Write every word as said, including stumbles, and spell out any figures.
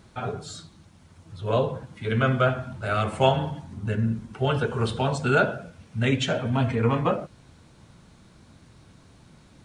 apples as well. If you remember, they are from the point that corresponds to the nature of mankind. Remember?